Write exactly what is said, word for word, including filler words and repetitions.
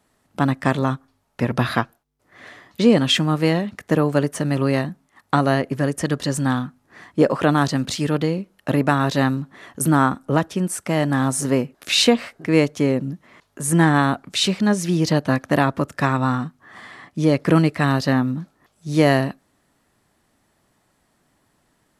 pana Karla Pirbacha. Žije na Šumavě, kterou velice miluje, ale i velice dobře zná. Je ochranářem přírody, rybářem, zná latinské názvy všech květin, zná všechna zvířata, která potkává, je kronikářem, je